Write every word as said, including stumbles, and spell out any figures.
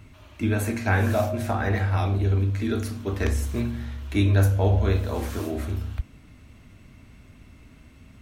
Diverse Kleingartenvereine haben ihre Mitglieder zu Protesten gegen das Bauprojekt aufgerufen.